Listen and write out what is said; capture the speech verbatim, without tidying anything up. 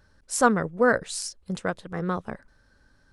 "Some are worse," interrupted my mother.